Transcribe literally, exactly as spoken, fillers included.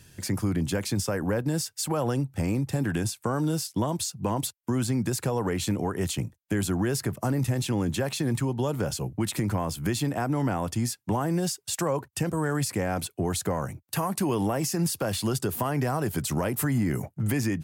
Include injection site redness, swelling, pain, tenderness, firmness, lumps, bumps, bruising, discoloration, or itching. There's a risk of unintentional injection into a blood vessel, which can cause vision abnormalities, blindness, stroke, temporary scabs, or scarring. Talk to a licensed specialist to find out if it's right for you. Visit